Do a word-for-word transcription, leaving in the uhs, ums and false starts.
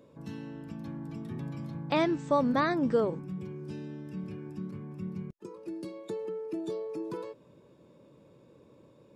M for mango.